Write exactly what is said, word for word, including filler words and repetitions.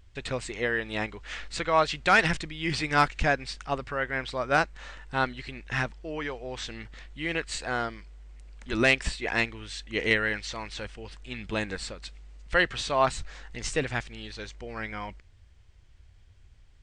that tell us the area and the angle. So guys, you don't have to be using ArchiCAD and other programs like that. Um, you can have all your awesome units, um, your lengths, your angles, your area, and so on and so forth in Blender. So it's very precise instead of having to use those boring old